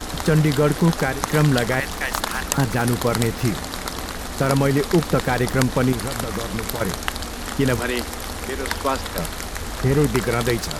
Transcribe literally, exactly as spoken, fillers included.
चण्डीगढको कार्यक्रम लगायतका स्थानमा जानुपर्ने थियो, तर मैले उक्त कार्यक्रम पनि रद्द गर्नु पर्यो किनभने मेरो स्वास्थ्य धेरै बिग्रदैछ।